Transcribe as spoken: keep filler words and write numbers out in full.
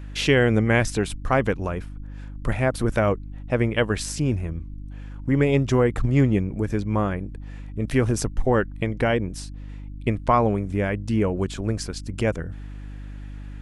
share in the Master's private life, perhaps without having ever seen him. We may enjoy communion with his mind and feel his support and guidance in following the ideal which links us together.